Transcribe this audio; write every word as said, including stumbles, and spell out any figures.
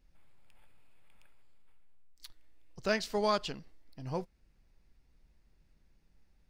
Well, thanks for watching, and hope